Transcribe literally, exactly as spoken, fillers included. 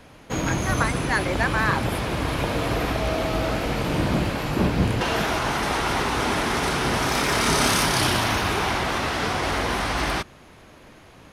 Acá manita le da más.